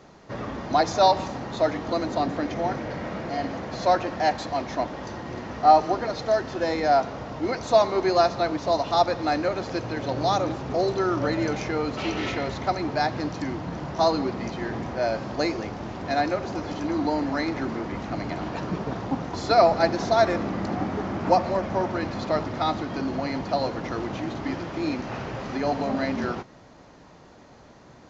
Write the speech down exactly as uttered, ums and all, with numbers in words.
myself, Sergeant Clements on French horn, and Sergeant X on trumpet. Uh, we're going to start today. Uh, we went and saw a movie last night. We saw The Hobbit, and I noticed that there's a lot of older radio shows, T V shows coming back into Hollywood these years, uh, lately. And I noticed that there's a new Lone Ranger movie coming out. So I decided, what more appropriate to start the concert than the William Tell Overture, which used to be the theme of the old Lone Ranger